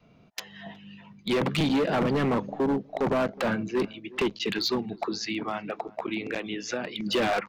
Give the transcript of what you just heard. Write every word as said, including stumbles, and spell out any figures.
yabwiye abanyamakuru ko batanze ibitekerezo mu kuzibanda ku kuringaniza imbyaro